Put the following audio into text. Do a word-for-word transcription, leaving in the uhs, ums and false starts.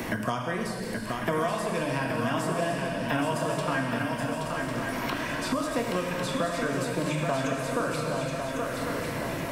and properties. And we're also going to have an announce event and also a time limit. So let's take a look at the structure of the schooling project first.